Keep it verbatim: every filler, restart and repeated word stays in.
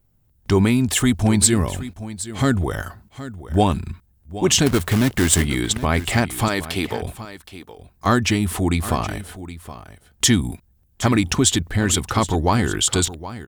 Domain three point oh. Hardware. one. Which type of connectors are used by Cat five cable? R J forty-five. two. How many twisted pairs of copper wires does